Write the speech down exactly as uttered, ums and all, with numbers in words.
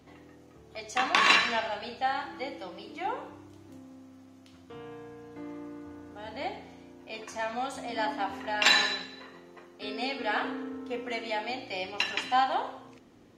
Echamos una ramita de tomillo, ¿vale? Echamos el azafrán en hebra que previamente hemos tostado.